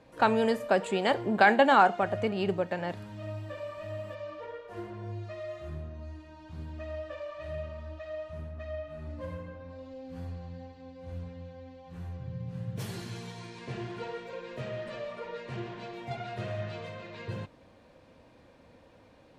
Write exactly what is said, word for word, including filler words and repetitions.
Communist கட்சியினர் கண்டன ஆர்ப்பாட்டத்தில் ஈடுபட்டனர்.